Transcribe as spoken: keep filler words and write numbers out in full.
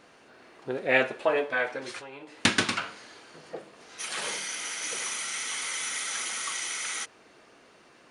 I'm going to add the plant back that we cleaned.